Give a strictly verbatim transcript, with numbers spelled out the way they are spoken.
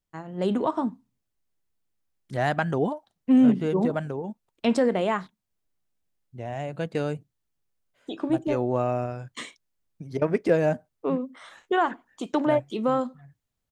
À, lấy đũa không? Dạ banh đũa. Ừ, Hồi xưa em chơi đúng. banh đũa. Em chơi cái đấy à? Dạ em có chơi. Chị không biết Mặc chơi. dù uh, dạ không biết chơi hả? Ừ. Tức là chị tung lên, Là chị vơ.